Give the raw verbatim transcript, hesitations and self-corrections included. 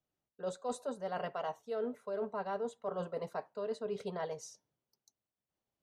Los costos de la reparación fueron pagados por los benefactores originales.